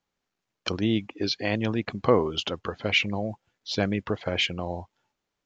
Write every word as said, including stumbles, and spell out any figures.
The league is annually composed of professional, semi-professional,